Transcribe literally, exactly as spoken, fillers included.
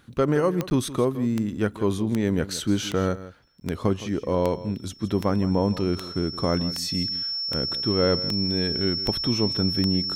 Premierowi Tuskowi, jak rozumiem, jak słyszę, chodzi o zbudowanie mądrych koalicji, które powtórzą ten wynik